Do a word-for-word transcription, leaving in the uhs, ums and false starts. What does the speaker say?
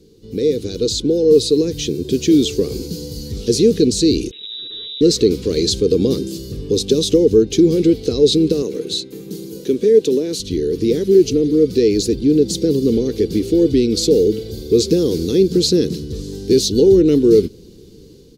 may have had a smaller selection to choose from. As you can see, the listing price for the month was just over two hundred thousand dollars. Compared to last year, the average number of days that units spent on the market before being sold was down nine percent. This lower number of